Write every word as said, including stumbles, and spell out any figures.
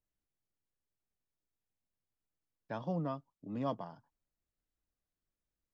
然后呢，我们要把